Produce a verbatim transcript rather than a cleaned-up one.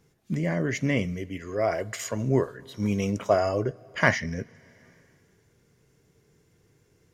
The Irish name may be derived from words meaning cloud, passionate.